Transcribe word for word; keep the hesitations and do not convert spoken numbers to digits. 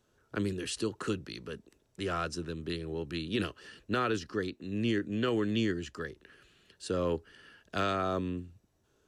I mean, there still could be, but the odds of them being will be, you know, not as great, near nowhere near as great. So, um,